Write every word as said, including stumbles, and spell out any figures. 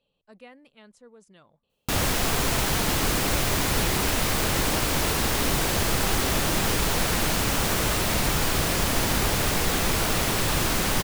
Again, the answer was no.